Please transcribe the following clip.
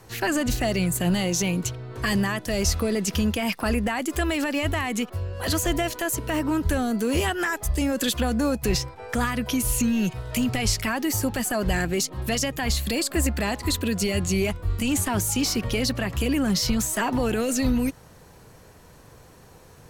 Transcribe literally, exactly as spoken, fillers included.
Faz a diferença, né, gente? A Nato é a escolha de quem quer qualidade e também variedade. Mas você deve estar se perguntando, e a Nato tem outros produtos? Claro que sim! Tem pescados super saudáveis, vegetais frescos e práticos para o dia a dia, tem salsicha e queijo para aquele lanchinho saboroso e muito